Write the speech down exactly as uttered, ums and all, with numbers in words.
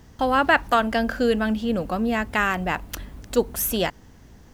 เพราะว่าแบบตอนกลางคืนบางทีหนูก็มีอาการแบบจุกเสียด